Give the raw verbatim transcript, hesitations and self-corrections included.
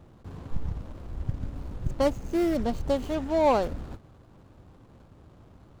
Спасибо, что живой.